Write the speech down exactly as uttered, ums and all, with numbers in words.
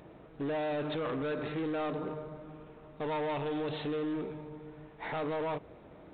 لا تعبد في الأرض. رواه مسلم. حضره